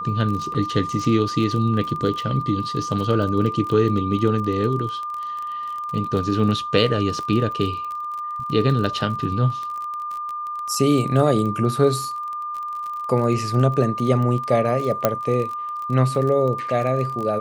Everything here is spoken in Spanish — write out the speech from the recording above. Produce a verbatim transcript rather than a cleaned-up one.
Tottenham, el Chelsea sí o sí es un equipo de Champions, estamos hablando de un equipo de mil millones de euros, entonces uno espera y aspira que lleguen a la Champions, ¿no? Sí, no, e incluso es, como dices, una plantilla muy cara y aparte no solo cara de jugadores,